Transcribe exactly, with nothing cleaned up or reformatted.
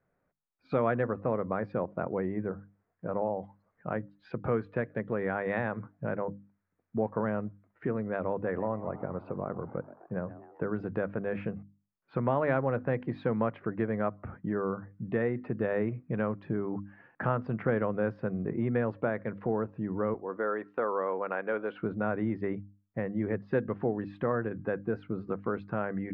So I never thought of myself that way either, at all. I suppose technically I am. I don't walk around feeling that all day long like I'm a survivor, but, you know, there is a definition. So Molly, I want to thank you so much for giving up your day today, you know, to concentrate on this, and the emails back and forth you wrote were very thorough, and I know this was not easy. And you had said before we started that this was the first time you